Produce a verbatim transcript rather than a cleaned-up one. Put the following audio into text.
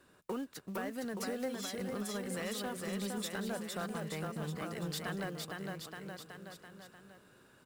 Und weil wir natürlich in unserer Gesellschaft in diesen Standardkörpern denken und in Standard, Standard, Standard, Standard, Standard, Standard.